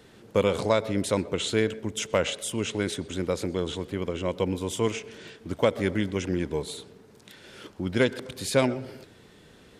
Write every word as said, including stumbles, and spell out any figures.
para relato e emissão de parecer por despacho de Sua Excelência o Presidente da Assembleia Legislativa da Região Autónoma dos Açores, de quatro de abril de dois mil e doze. O direito de petição